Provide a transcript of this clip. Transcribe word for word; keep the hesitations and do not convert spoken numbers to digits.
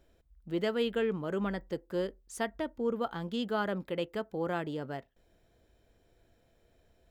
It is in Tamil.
விதவைகள் மறுமணத்துக்கு சட்டப்பூர்வ அங்கீகாரம் கிடைக்க போராடியவர்.